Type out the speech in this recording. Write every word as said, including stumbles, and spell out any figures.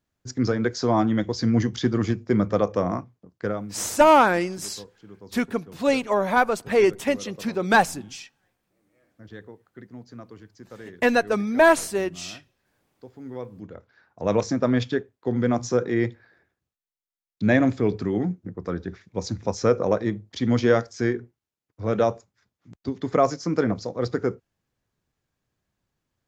zaindexováním jako si můžu přidružit ty metadata, která signs to complete or have us pay attention to the message. Takže jako kliknout si na to, že chci tady and that the message to fungovat bude. Ale vlastně tam ještě kombinace i nejenom filtrů, jako tady těch vlastně facet, ale i přímo, že já chci hledat tu, tu frázi, co jsem tady napsal, respektive